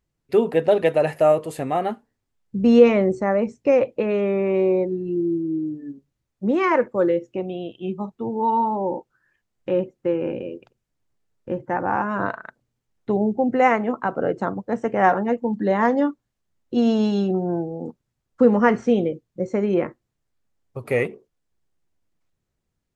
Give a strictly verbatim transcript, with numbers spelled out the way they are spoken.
¿Tú qué tal? ¿Qué tal ha estado tu semana? Bien, sabes que el miércoles que mi hijo estuvo, este, estaba, tuvo un cumpleaños, aprovechamos que se quedaba en el cumpleaños y mm, fuimos al cine ese día. Ok.